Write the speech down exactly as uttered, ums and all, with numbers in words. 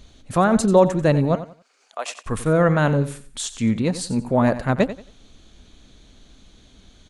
If I am to lodge with anyone, I should prefer a man of studious and quiet habit.